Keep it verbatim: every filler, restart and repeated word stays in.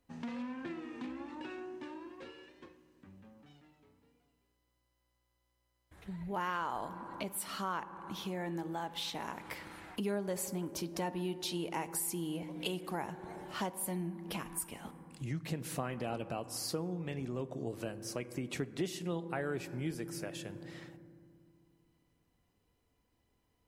Wow, it's hot here in the Love Shack. You're listening to W G X C, Acra, Hudson, Catskill. You can find out about so many local events like the traditional Irish music session